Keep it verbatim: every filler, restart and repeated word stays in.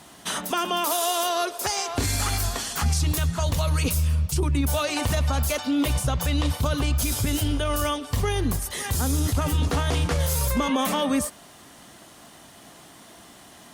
Mama hold faith, she never worry. True, the boys ever get mixed up in folly, keeping the wrong friends and company. Mama always